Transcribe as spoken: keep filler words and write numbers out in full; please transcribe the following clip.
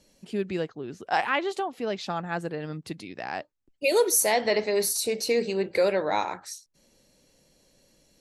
He would be like lose. I, I just don't feel like Sean has it in him to do that. Caleb said that if it was two two, he would go to Rox.